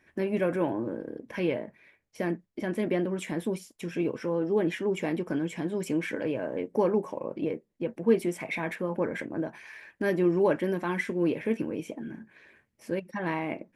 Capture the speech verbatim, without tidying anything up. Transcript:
那遇到这种，他也像像这边都是全速，就是有时候如果你是路权，就可能全速行驶了，也过路口也也不会去踩刹车或者什么的，那就如果真的发生事故也是挺危险的。所以看来